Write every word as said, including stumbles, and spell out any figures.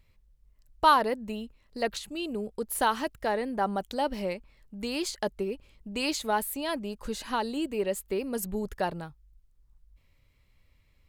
ਭਾਰਤ ਦੀ ਲਕਸ਼ਮੀ ਨੂੰ ਉਤਸ਼ਾਹਤ ਕਰਨ ਦਾ ਮਤਲਬ ਹੈ ਦੇਸ਼ ਅਤੇ ਦੇਸ਼ਵਾਸੀਆਂ ਦੀ ਖੁਸ਼ਹਾਲੀ ਦੇ ਰਸਤੇ ਮਜ਼ਬੂਤ ਕਰਨਾ।